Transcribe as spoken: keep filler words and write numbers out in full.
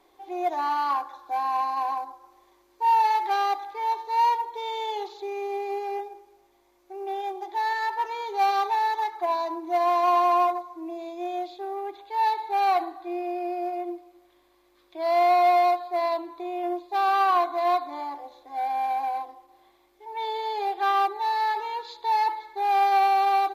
virágszál, fegecske szentésén, mint Gabriel arkangyal, mi is úgy köszöntünk, köszöntünk százezerszer, még annál is többször.